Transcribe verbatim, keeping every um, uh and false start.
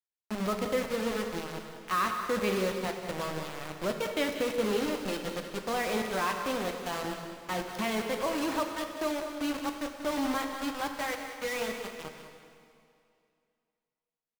Look at their Google reviews, ask for video testimonials, look at their social media pages. If people are interacting with them as tenants, like, oh, you helped us so, you helped us so much, we loved our experience with you.